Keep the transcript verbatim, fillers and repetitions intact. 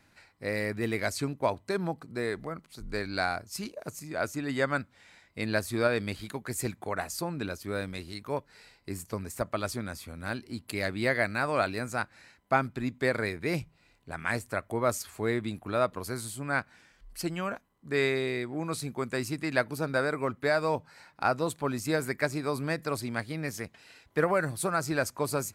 eh, Delegación Cuauhtémoc, de, bueno, pues de la, sí, así, así le llaman en la Ciudad de México, que es el corazón de la Ciudad de México, es donde está Palacio Nacional, y que había ganado la alianza P A N P R I P R D. La maestra Cuevas fue vinculada a procesos. Es una señora de uno cincuenta y siete y la acusan de haber golpeado a dos policías de casi dos metros, imagínense. Pero bueno, son así las cosas